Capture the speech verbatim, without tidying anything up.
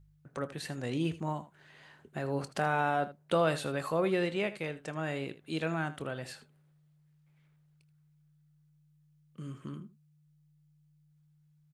el propio senderismo, me gusta todo eso. De hobby yo diría que el tema de ir a la naturaleza. Ujú.